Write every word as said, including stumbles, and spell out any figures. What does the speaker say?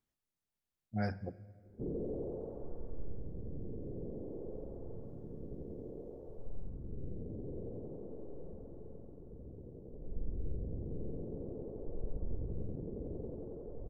Ouais, bon.